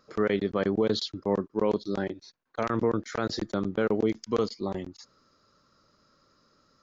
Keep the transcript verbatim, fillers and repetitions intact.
Operated by Westernport Road Lines, Camborne Transit and Berwick Bus Lines.